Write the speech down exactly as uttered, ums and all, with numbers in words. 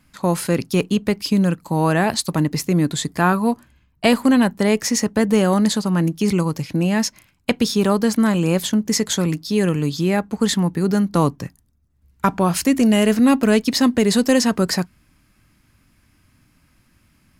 Χόφερ και Ήπεκ Χιούνερ Κόρα στο Πανεπιστήμιο του Σικάγο έχουν ανατρέξει σε πέντε αιώνες οθωμανικής λογοτεχνίας, επιχειρώντας να αλλιεύσουν τη σεξουαλική ορολογία που χρησιμοποιούνταν τότε. Από αυτή την έρευνα προέκυψαν περισσότερες από εξακόσιες